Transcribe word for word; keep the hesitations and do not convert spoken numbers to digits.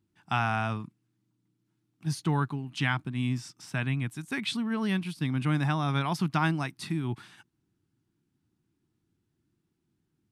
uh, historical Japanese setting. It's it's actually really interesting. I'm enjoying the hell out of it. Also, Dying Light two.